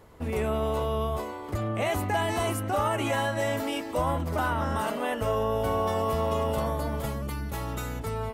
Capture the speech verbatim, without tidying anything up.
Esta es la historia de mi compa Manuelo.